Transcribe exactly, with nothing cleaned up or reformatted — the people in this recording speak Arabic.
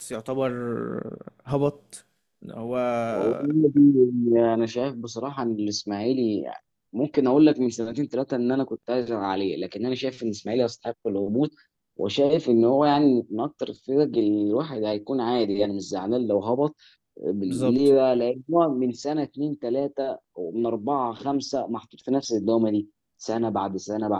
يعتبر هبط. هو هو دي- انا شايف بصراحه ان الاسماعيلي ممكن اقول لك من سنتين ثلاثه ان انا كنت ازعل عليه، لكن انا شايف ان الاسماعيلي يستحق الهبوط. وشايف ان هو يعني من اكتر الفرق اللي الواحد هيكون عادي يعني مش زعلان لو هبط. ليه بالظبط. بقى؟ لان هو من سنه اتنين تلاته ومن اربعه خمسه محطوط في نفس الدوامه دي، سنه بعد سنه